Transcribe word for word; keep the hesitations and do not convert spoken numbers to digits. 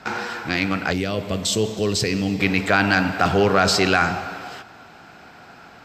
nga ingon ayaw pagsukol sa imong ginikanan tahura sila.